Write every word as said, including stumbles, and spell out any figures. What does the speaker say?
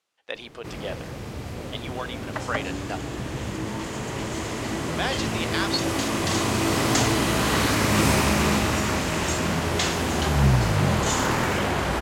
that he put together, and you weren't even afraid of nothing. Imagine the absolute...